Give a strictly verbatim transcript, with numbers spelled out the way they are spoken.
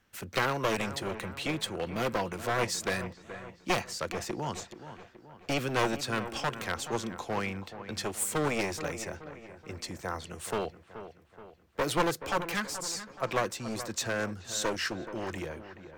For downloading to a computer or mobile device, then yes, I guess it was. Even though the term podcast wasn't coined until four years later, in two thousand four. But as well as podcasts, I'd like to use the term social audio.